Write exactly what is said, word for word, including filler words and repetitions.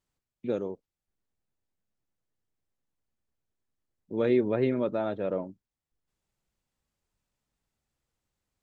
करो। वही वही मैं बताना चाह रहा हूँ।